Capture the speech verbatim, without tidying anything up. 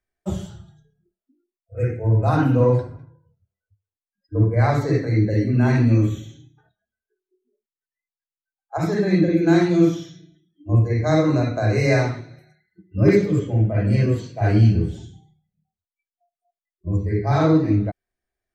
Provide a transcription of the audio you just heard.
recordando lo que hace treinta y un años, hace treinta y un años nos dejaron la tarea nuestros compañeros caídos, nos dejaron en